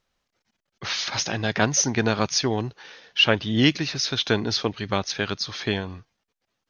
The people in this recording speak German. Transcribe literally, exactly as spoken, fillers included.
Fast einer ganzen Generation scheint jegliches Verständnis von Privatsphäre zu fehlen.